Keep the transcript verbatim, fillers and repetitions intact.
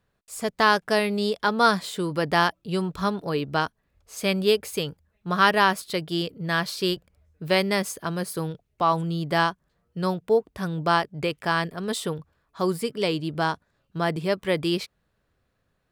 ꯁꯇꯀꯔꯅꯤ ꯑꯃ ꯁꯨꯕꯗ ꯌꯨꯝꯐꯝ ꯑꯣꯏꯕ ꯁꯦꯟꯌꯦꯛꯁꯤꯡ ꯃꯍꯥꯔꯥꯁꯇ꯭ꯔꯒꯤ ꯅꯥꯁꯤꯛ, ꯚꯦꯅꯁ ꯑꯃꯁꯨꯡ ꯄꯥꯎꯅꯤꯗ, ꯅꯣꯡꯄꯣꯛ ꯊꯪꯕ ꯗꯦꯛꯀꯥꯟ ꯑꯃꯁꯨꯡ ꯍꯧꯖꯤꯛ ꯂꯩꯔꯤꯕ ꯃꯙ꯭ꯌ ꯄ꯭ꯔꯗꯦꯁ